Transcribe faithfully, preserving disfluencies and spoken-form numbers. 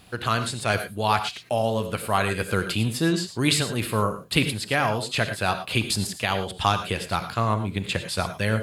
time since I've watched all of the Friday the thirteenths. Recently for Tapes and Scowls, check us out, capes and scowls podcast dot com. You can check us out there.